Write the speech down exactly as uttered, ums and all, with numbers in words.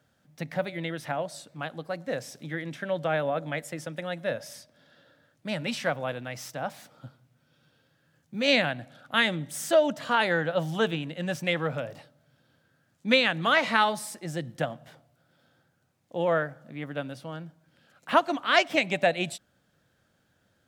To covet your neighbor's house might look like this. Your internal dialogue might say something like this. Man, they sure have a lot of nice stuff. Man, I am so tired of living in this neighborhood. Man, my house is a dump. Or, have you ever done this one? How come I can't get that H?